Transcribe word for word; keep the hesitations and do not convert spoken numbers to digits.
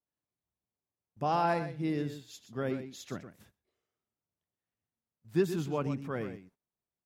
by his great strength. This is what he prayed.